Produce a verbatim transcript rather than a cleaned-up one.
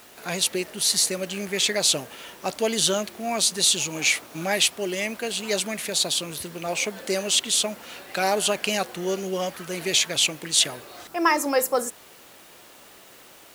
a respeito do sistema de investigação, atualizando com as decisões mais polêmicas e as manifestações do tribunal sobre temas que são caros a quem atua no âmbito da investigação policial. E mais uma exposição.